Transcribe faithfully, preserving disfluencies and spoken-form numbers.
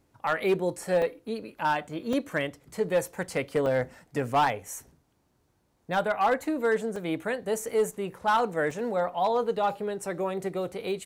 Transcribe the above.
are able to, e- uh, to ePrint to this particular device. Now there are two versions of ePrint. This is the cloud version where all of the documents are going to go to H